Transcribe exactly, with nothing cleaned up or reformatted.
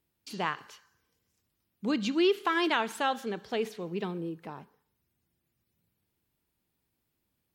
to that? Would we find ourselves in a place where we don't need God?